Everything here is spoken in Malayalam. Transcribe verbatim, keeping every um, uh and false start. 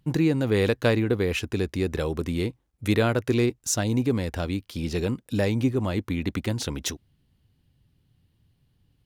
മന്ത്രി എന്ന വേലക്കാരിയുടെ വേഷത്തിലെത്തിയ ദ്രൗപദിയെ വിരാടത്തിലെ സൈനികമേധാവി കീചകൻ ലൈംഗികമായി പീഡിപ്പിക്കാൻ ശ്രമിച്ചു.